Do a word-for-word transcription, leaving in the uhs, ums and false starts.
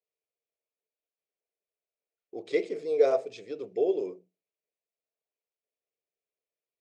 O que que vinha em garrafa de vidro? Bolo?